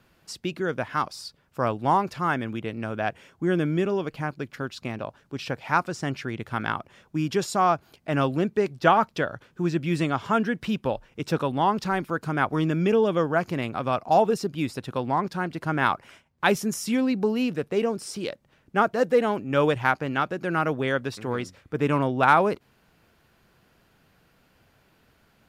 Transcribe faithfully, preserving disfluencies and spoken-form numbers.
Speaker of the House for a long time, and we didn't know that. We were in the middle of a Catholic Church scandal, which took half a century to come out. We just saw an Olympic doctor who was abusing one hundred people. It took a long time for it to come out. We're in the middle of a reckoning about all this abuse that took a long time to come out. I sincerely believe that they don't see it. Not that they don't know it happened, not that they're not aware of the stories, mm-hmm. but they don't allow it